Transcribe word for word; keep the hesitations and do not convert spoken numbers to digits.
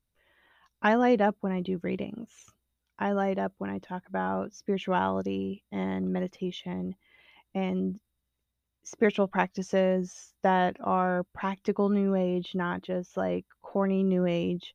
I light up when I do readings. I light up when I talk about spirituality and meditation and spiritual practices that are practical new age, not just like corny new age.